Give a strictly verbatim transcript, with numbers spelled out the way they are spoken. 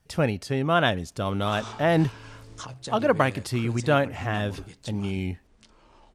twenty-two. My name is Dom Knight, and I've got to break it to you, we don't have a new